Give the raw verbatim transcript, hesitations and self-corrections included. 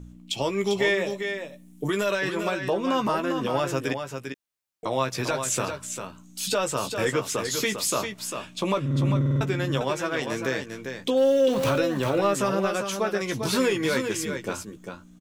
전국에, 전국에 우리나라에 정말 너무나 많은 너무나 영화사들이, 영화사들이 영화 제작사, 영화 제작사 투자사, 투자사, 배급사, 배급사, 수입사, 수입사 정말 정말 되는 영화사가 있는데, 있는데 또 다른 영화사 하나가 추가되는 게 무슨 의미가 있겠습니까?